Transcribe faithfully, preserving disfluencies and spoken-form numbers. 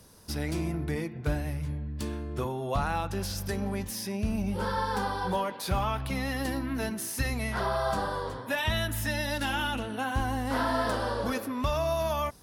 Saying Big Bang, the wildest thing we'd seen. Whoa. More talking than singing, oh. Dancing out of line, oh. With more